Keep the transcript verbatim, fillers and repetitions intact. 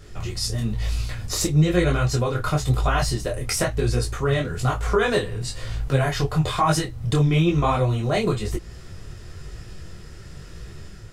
objects and significant amounts of other custom classes that accept those as parameters, not primitives, but actual composite domain modeling languages.